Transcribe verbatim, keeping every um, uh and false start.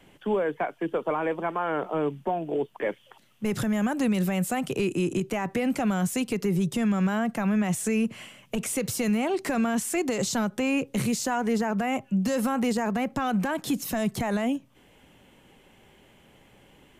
tout, euh, ça, c'est ça, ça enlève vraiment un, un bon gros stress. Bien, premièrement, deux mille vingt-cinq était à peine commencé que tu as vécu un moment quand même assez exceptionnel. Comment c'est de chanter Richard Desjardins devant Desjardins pendant qu'il te fait un câlin?